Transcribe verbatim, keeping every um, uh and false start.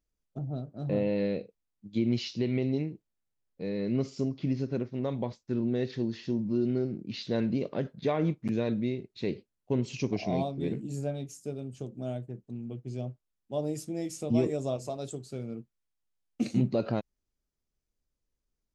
Aha, aha. e, genişlemenin e, nasıl kilise tarafından bastırılmaya çalışıldığının işlendiği acayip güzel bir şey. Konusu çok hoşuma gitti Abi benim. izlemek istedim. Çok merak ettim. Bakacağım. Bana ismini ekstradan Ya, yazarsan da çok sevinirim. mutlaka